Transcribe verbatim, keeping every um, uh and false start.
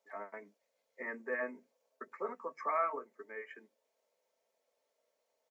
time. And then for clinical trial information,